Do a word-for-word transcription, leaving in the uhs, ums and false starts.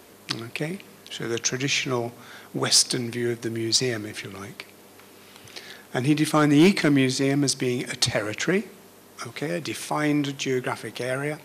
Okay? So the traditional Western view of the museum, if you like. And he defined the eco-museum as being a territory, okay, a defined geographic area,